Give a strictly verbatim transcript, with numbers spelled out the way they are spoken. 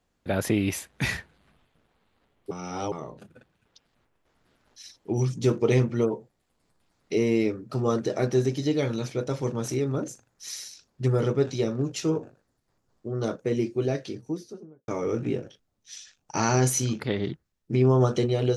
Gracias. Wow. Uf, yo, por ejemplo, eh, como ante- antes de que llegaran las plataformas y demás, yo me repetía mucho una película que justo se me acaba de olvidar. Ah, sí, Ok. mi mamá tenía los